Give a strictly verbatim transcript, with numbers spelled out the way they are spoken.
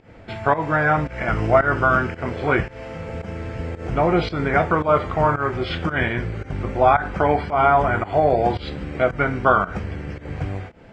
is programmed and wire burned complete. Notice in the upper left corner of the screen, the black profile and holes have been burned.